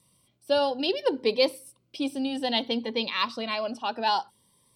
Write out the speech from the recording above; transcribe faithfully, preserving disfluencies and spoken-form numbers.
So maybe the biggest piece of news, and I think the thing Ashley and I want to talk about